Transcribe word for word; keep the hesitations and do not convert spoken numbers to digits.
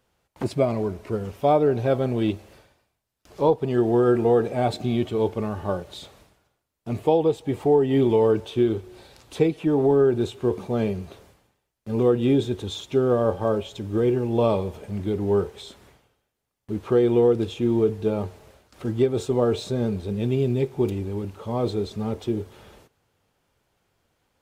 Let's bow in a word of prayer. Father in heaven, we open your word, Lord, asking you to open our hearts. Unfold us before you, Lord, to take your word that's proclaimed, and Lord, use it to stir our hearts to greater love and good works. We pray, Lord, that you would uh, forgive us of our sins and any iniquity that would cause us not to